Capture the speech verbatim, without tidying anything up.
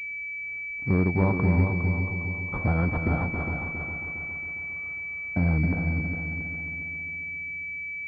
Good welcome, Clarence Bell. And